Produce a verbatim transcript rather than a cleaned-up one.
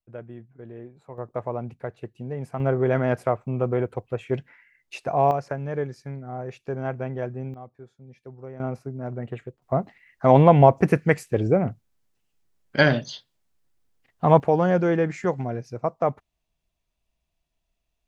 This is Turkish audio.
Ya da bir böyle sokakta falan dikkat çektiğinde insanlar böyle hemen etrafında böyle toplaşır. İşte aa sen nerelisin? Aa işte nereden geldiğini ne yapıyorsun? İşte burayı nasıl nereden keşfettin falan. Yani onunla muhabbet etmek isteriz değil mi? Evet. Ama Polonya'da öyle bir şey yok maalesef. Hatta